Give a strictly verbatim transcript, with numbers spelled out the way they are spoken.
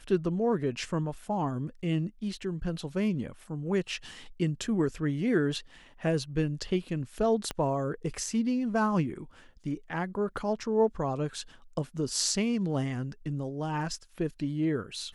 the mortgage from a farm in eastern Pennsylvania, from which in two or three years has been taken feldspar exceeding in value the agricultural products of the same land in the last fifty years.